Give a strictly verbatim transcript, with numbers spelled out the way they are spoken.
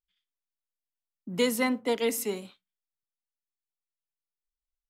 Désintéressé.